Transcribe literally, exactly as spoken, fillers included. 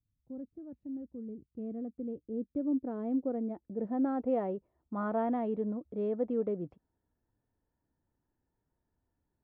കുറച്ചു വർഷങ്ങൾക്കുള്ളിൽ കേരളത്തിലെ ഏറ്റവും പ്രായം കുറഞ്ഞ ഗൃഹനാഥയായി മാറാനായിരുന്നു രേവതിയുടെ വിധി.